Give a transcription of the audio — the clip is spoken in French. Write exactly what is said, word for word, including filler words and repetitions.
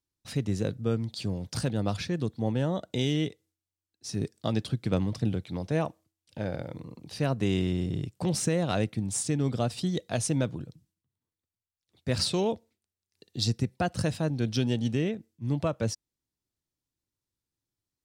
fait des albums qui ont très bien marché, d'autres moins bien, et c'est un des trucs que va montrer le documentaire, euh, faire des concerts avec une scénographie assez maboule. Perso, j'étais pas très fan de Johnny Hallyday, non pas parce